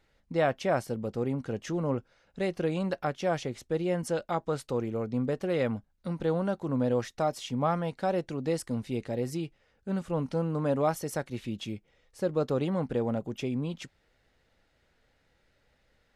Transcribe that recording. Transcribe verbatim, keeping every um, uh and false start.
De aceea sărbătorim Crăciunul, retrăind aceeași experiență a păstorilor din Betleem, împreună cu numeroși tați și mame care trudesc în fiecare zi, înfruntând numeroase sacrificii. Sărbătorim împreună cu cei mici